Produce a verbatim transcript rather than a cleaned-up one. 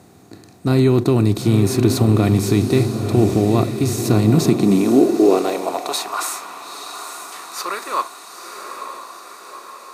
内容等に起因する損害について当方は一切の責任を負わないものとします。それでは